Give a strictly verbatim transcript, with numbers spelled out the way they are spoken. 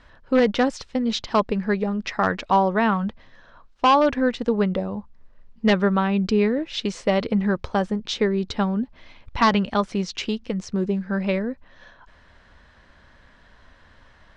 who had just finished helping her young charge all round, followed her to the window. "Never mind, dear," she said in her pleasant, cheery tone, patting Elsie's cheek and smoothing her hair.